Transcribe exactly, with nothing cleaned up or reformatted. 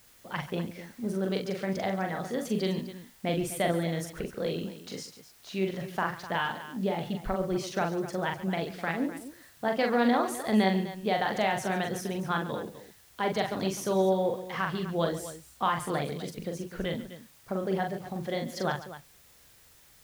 I think, was a little bit different to everyone else's. He didn't maybe settle in as quickly just due to the fact that, yeah, he probably struggled to, like, make friends like everyone else. And then, yeah, that day I saw him at the swimming carnival, I definitely saw how he was isolated just because he couldn't probably have the confidence to, like,